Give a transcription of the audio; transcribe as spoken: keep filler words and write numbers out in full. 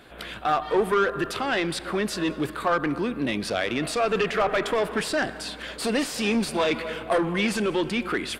Uh, over the times coincident with carb and gluten anxiety, and saw that it dropped by twelve percent. So this seems like a reasonable decrease.